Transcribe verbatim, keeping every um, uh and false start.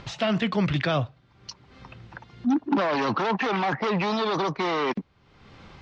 bastante complicado. No, yo creo que más que el Junior, yo creo que